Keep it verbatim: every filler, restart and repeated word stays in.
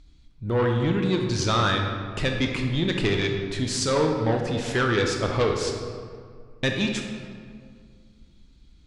nor unity of design can be communicated to so multifarious a host, and each